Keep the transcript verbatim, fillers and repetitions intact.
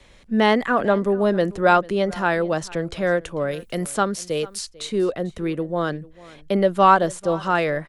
Men outnumber women throughout the entire Western Territory, in some states two and three to one. In Nevada, still higher.